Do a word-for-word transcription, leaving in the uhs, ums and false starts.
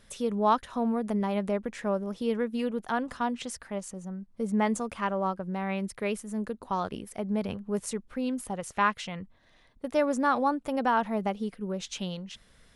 He had walked homeward the night of their betrothal. He had reviewed with unconscious criticism his mental catalogue of Marian's graces and good qualities, admitting, with supreme satisfaction, that there was not one thing about her that he could wish changed.